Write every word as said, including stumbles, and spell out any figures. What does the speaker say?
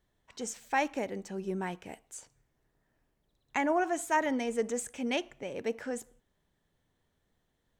Just fake it until you make it. And all of a sudden there's a disconnect there because